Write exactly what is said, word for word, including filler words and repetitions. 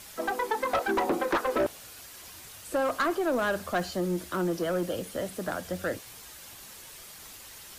So I get a lot of questions on a daily basis about different